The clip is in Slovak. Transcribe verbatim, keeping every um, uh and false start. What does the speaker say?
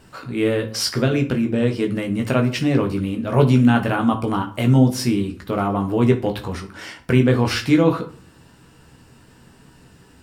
Je skvelý príbeh jednej netradičnej rodiny, rodinná dráma plná emócií, ktorá vám vôjde pod kožu. Príbeh o štyroch